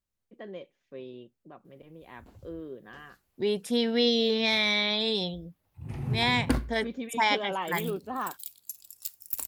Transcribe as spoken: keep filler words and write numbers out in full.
แต่เน็ตฟรีแบบไม่ได้มีแอปอื่นนะวีทีวีไงเนี่ยเธอวีทีวีคืออะไรไม่รู้จัก